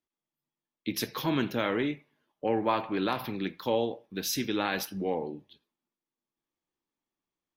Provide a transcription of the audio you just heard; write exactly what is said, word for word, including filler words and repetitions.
It's a commentary, or what we laughingly call the civilized world.